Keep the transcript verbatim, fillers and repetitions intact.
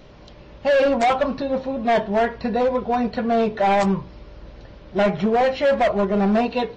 Hey, welcome to the Food Network. Today we're going to make um, like jueche, but we're going to make it